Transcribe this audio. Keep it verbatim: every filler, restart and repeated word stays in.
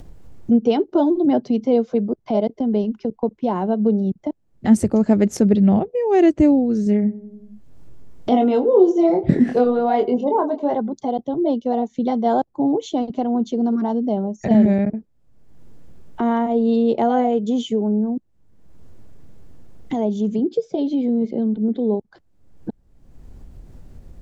um tempão no meu Twitter eu fui Butera também, porque eu copiava bonita. Ah, você colocava de sobrenome ou era teu user? Era meu user. Eu, eu, eu jurava que eu era Butera também, que eu era filha dela com o Xian, que era um antigo namorado dela, sério. Uhum. Aí ela é de junho. Ela é de vinte e seis de junho, eu não tô muito louca.